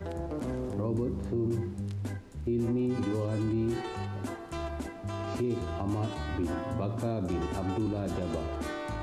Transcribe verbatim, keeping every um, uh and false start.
Robert Sun, Hilmi Johandi, Sheikh Ahmad bin Bakar bin Abdullah Jabbar.